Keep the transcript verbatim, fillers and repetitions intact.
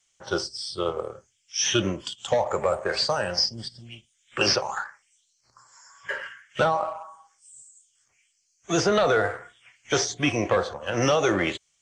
scientists uh, shouldn't talk about their science seems to me bizarre. Now, there's another, just speaking personally, another reason